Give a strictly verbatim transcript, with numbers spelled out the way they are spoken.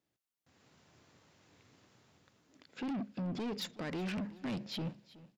фильм индеец в париже найти